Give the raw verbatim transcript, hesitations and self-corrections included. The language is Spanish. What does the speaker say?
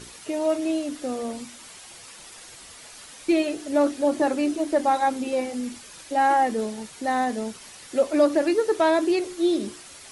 Qué bonito. Sí, los, los servicios se pagan bien. Claro, claro. Lo- los servicios se pagan bien y